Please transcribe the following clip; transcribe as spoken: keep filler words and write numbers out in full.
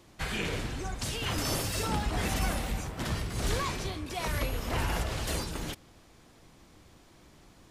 Your team destroyed the turret! Legendary!